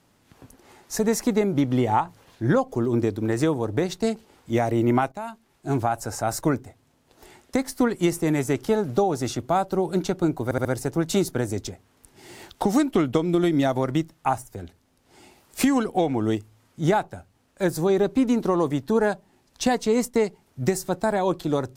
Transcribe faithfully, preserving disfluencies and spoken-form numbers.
Să deschidem Biblia, locul unde Dumnezeu vorbește, iar inima ta învață să asculte. Textul este în Ezechiel douăzeci și patru, începând cu versetul cincisprezece. Cuvântul Domnului mi-a vorbit astfel: Fiul omului, iată, îți voi răpi dintr-o lovitură ceea ce este desfătarea ochilor